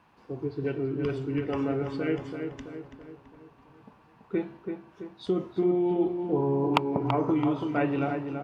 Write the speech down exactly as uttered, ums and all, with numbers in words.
Okay, so that will just put it on my website. Okay, okay, okay. So to uh, how to use FileZilla.